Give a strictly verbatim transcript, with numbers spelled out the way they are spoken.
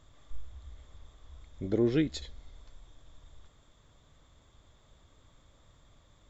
дружить